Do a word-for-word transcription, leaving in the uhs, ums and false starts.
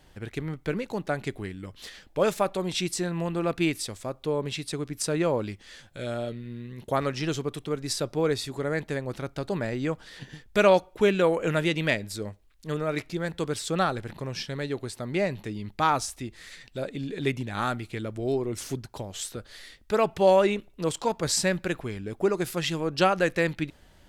perché per me conta anche quello. Poi ho fatto amicizie nel mondo della pizza, ho fatto amicizie con i pizzaioli, ehm, quando giro soprattutto per dissapore sicuramente vengo trattato meglio, però quello è una via di mezzo, è un arricchimento personale per conoscere meglio questo ambiente, gli impasti, la, il, le dinamiche, il lavoro, il food cost. Però poi lo scopo è sempre quello, è quello che facevo già dai tempi di